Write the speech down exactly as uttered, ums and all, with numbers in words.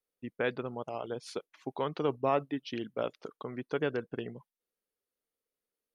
di Pedro Morales fu contro Buddy Gilbert, con vittoria del primo.